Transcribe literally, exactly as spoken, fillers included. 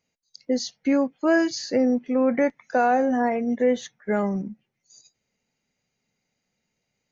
His pupils included Karl Heinrich Graun.